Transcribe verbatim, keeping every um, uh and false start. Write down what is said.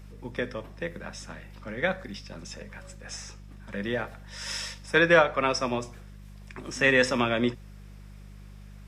受け取ってください。これがクリスチャン生活です。ハレルヤ。それではこの朝も聖霊様が